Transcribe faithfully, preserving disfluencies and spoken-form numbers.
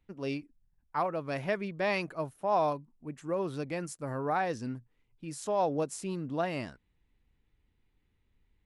out of a heavy bank of fog which rose against the horizon, he saw what seemed land.